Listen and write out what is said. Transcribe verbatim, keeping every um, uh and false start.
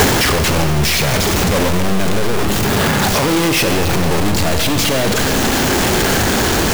کرد آقای شریعت مداری تاکید کرد